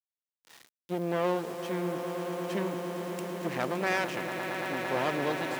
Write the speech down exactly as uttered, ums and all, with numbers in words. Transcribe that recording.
You know, to, to, to have a magic, to go out and look at